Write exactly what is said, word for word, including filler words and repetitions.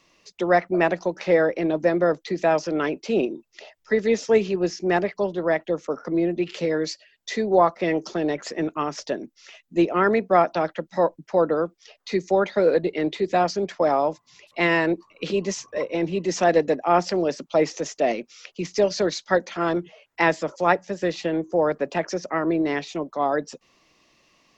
Direct Medical Care in November of two thousand nineteen. Previously, he was medical director for Community Care's two walk-in clinics in Austin. The Army brought Doctor Porter to Fort Hood in two thousand twelve, and he dis- and he decided that Austin was the place to stay. He still serves part-time as the flight physician for the Texas Army National Guard's